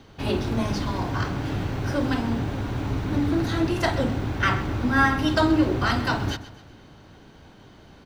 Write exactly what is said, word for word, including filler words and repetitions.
เพลงที่แม่ชอบอะคือมันมันค่อนข้างที่จะอึดอัดมากที่ต้องอยู่บ้านกับ